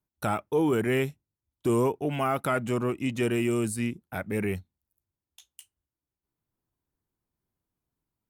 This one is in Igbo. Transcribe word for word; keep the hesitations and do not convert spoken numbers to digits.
ka o were too ụmụaka jụrụ ijere ya ozi akpịrị.